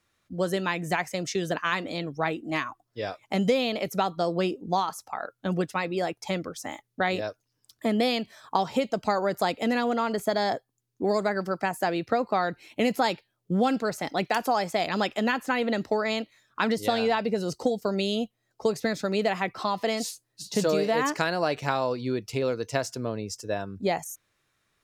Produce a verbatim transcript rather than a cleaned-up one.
was in my exact same shoes that I'm in right now. Yeah. And then it's about the weight loss part, and which might be like ten percent, right? Yep. And then I'll hit the part where it's like, and then I went on to set a world record for Fast Savvy Pro Card, and it's like one percent. Like, that's all I say. I'm like, and that's not even important. I'm just yeah. telling you that because it was cool for me, cool experience for me that I had confidence to so do that. It's kind of like how you would tailor the testimonies to them. Yes.